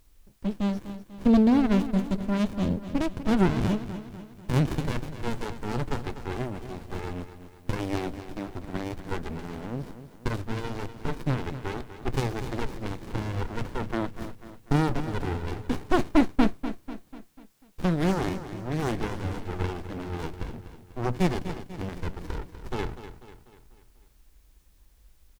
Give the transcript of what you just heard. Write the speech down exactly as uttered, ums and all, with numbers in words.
Because the Minerva is the correctly pretty clever, right? I think that's a political victory, which is um, where you, you agree to their demands, as well as a personal victory, because if you get to make uh, electoral vote good literally. He really, really does have the way to manipulate them. Repeatedly in this episode, clearly.